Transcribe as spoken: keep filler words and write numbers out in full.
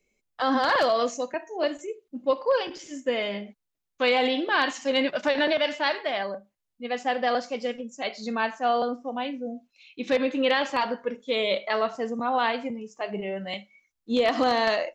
Aham, ela lançou quatorze, um pouco antes de. Foi ali em março, foi no, foi no aniversário dela. Aniversário dela, acho que é dia vinte e sete de março, ela lançou mais um. E foi muito engraçado, porque ela fez uma live no Instagram, né? E ela